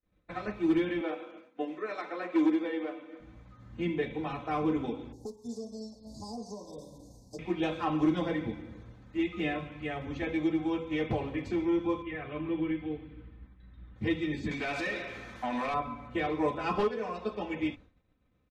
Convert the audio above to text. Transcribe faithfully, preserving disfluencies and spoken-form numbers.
Kala kiuriuriba, bongre la kala kiuriba, himbe kumata huribo. Kulla hamburino haribo. Dia kia kia musyadi huribo, dia politics huribo, kia alamlo huribo. Hejini sindade, onra kia algo. Apa ini orang tu komedi.